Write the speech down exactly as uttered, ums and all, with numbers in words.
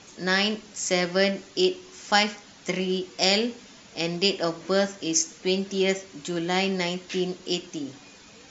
nine seven eight five three L and date of birth is twentieth July nineteen eighty.